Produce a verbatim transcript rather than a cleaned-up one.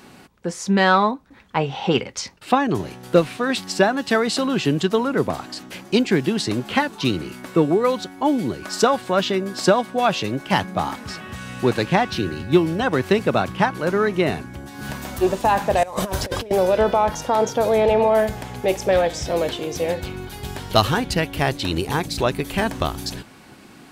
The smell, I hate it. Finally, the first sanitary solution to the litter box. Introducing Cat Genie, the world's only self-flushing, self-washing cat box. With the Cat Genie, you'll never think about cat litter again. The fact that I don't have to clean the litter box constantly anymore makes my life so much easier. The high-tech Cat Genie acts like a cat box,